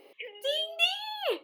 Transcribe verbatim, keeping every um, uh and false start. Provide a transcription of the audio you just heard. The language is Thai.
จริงดิ